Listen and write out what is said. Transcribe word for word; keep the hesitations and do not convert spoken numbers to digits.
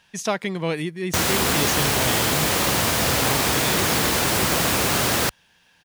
He's talking about he, he's the same way.